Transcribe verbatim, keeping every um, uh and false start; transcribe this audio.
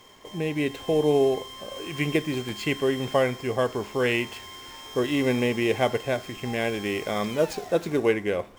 maybe a total, uh, if you can get these really cheap, or even find them through Harbor Freight, or even maybe a Habitat for Humanity. Um, that's that's a good way to go.